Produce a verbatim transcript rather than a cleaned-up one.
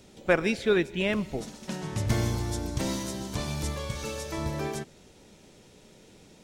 desperdicio de tiempo.